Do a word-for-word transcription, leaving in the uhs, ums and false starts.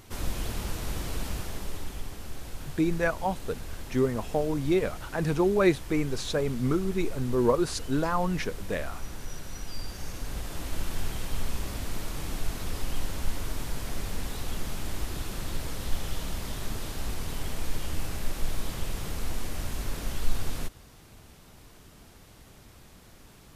been there often during a whole year, and had always been the same moody and morose lounger there.